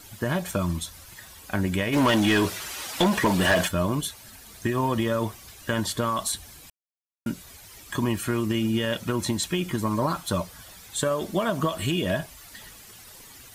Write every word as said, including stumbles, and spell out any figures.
the headphones. And again, when you unplug the headphones, the audio then starts coming through the uh, built-in speakers on the laptop. So what I've got here